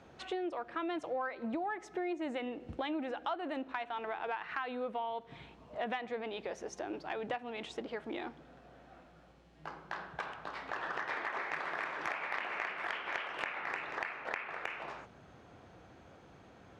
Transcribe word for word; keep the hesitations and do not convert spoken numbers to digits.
questions or comments or your experiences in languages other than Python about, about how you evolve event-driven ecosystems. I would definitely be interested to hear from you.